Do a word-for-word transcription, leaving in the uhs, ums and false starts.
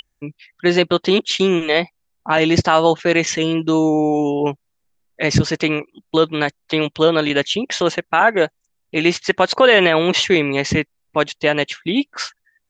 Por exemplo, eu tenho TIM, né? Aí ele estava oferecendo, é, se você tem um plano, na- tem um plano ali da TIM, que se você paga, ele, você pode escolher, né? Um streaming. Aí você pode ter a Netflix,